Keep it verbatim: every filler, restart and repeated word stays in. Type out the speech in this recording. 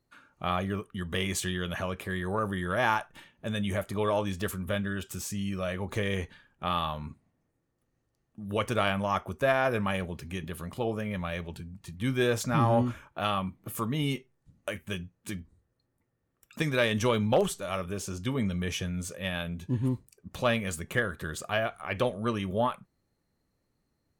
uh, your your base or you're in the helicarrier, wherever you're at, and then you have to go to all these different vendors to see like, okay, um, what did I unlock with that? Am I able to get different clothing? Am I able to, to do this now? Mm-hmm. Um, for me, like the, the thing that I enjoy most out of this is doing the missions and mm-hmm. playing as the characters. I I don't really want